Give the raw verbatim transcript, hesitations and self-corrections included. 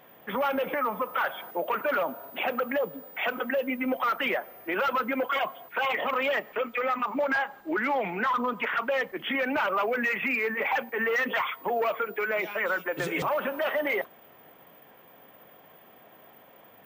جوان ألفين وستطاش وقلت لهم نحب بلادي نحب بلادي ديمقراطيه، نظام ديمقراطي فيها الحريات، فهمت ولا مضمونه. واليوم نعملوا انتخابات تجي النهضه ولا يجي اللي يحب اللي ينجح هو، فهمت ولا يصير البلاد هذه ماهوش الداخليه.